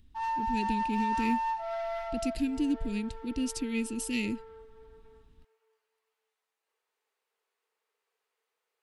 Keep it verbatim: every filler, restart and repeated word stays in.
replied Don Quixote. But to come to the point, what does Teresa say?